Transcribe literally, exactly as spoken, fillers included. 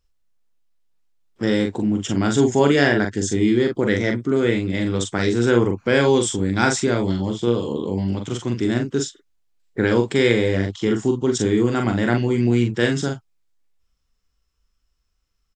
eh, con mucha más euforia de la que se vive, por ejemplo, en, en los países europeos o en Asia o en, otro- o en otros continentes. Creo que aquí el fútbol se vive de una manera muy, muy intensa.